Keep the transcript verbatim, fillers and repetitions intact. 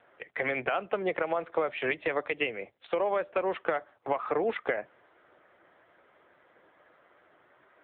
комендантом некроманского общежития в академии. Суровая старушка Вахрушка